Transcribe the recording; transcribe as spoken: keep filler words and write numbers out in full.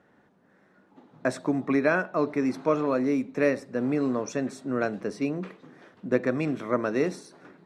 Es complirà el que disposa la Llei tres de mil nou-cents noranta-cinc de camins ramaders